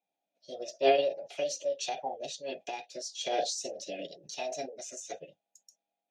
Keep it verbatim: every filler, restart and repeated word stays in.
He was buried at the Priestley Chapel Missionary Baptist Church Cemetery in Canton, Mississippi.